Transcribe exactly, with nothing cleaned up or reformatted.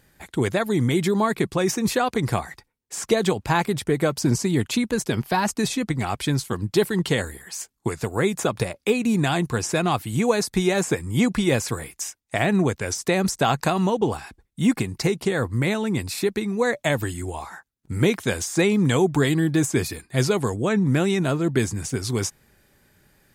with every major marketplace and shopping cart. Schedule package pickups and see your cheapest and fastest shipping options from different carriers. With rates up to eighty-nine percent off U S P S and U P S rates. And with the Stamps dot com mobile app, you can take care of mailing and shipping wherever you are. Make the same no-brainer decision as over one million other businesses with